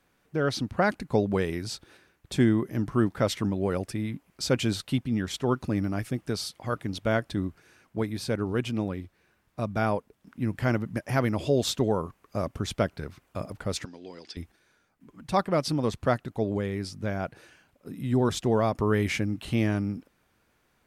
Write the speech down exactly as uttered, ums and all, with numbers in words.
There are some practical ways to improve customer loyalty, such as keeping your store clean. And I think this harkens back to what you said originally about, you know, kind of having a whole store uh, perspective uh, of customer loyalty. Talk about some of those practical ways that your store operation can